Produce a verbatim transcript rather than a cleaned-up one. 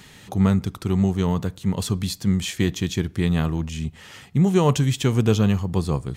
Dokumenty, które mówią o takim osobistym świecie cierpienia ludzi i mówią oczywiście o wydarzeniach obozowych.